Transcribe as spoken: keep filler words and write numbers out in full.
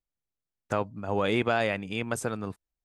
طب هو ايه بقى، يعني ايه مثلا